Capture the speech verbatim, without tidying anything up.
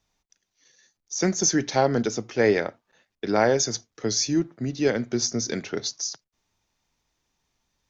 Since his retirement as a player, Elias has pursued media and business interests.